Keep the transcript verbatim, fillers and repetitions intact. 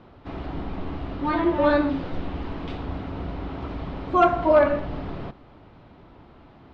One, one. Four, four.